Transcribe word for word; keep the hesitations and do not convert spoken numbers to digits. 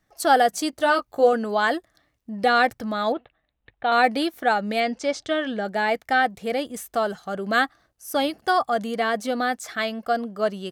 चलचित्र Cornwall, Dartmouth, Cardiff र Manchester लगायतका धेरै स्थलहरूमा संयुक्त अधिराज्यमा छायाङ्कन गरिएको छ।